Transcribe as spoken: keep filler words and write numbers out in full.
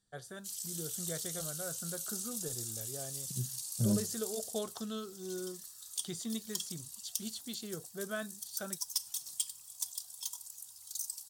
dersen biliyorsun gerçek Ermeniler aslında Kızılderililer. Yani evet. Dolayısıyla o korkunu e, kesinlikle sil. Hiçbir, hiçbir şey yok. Ve ben sana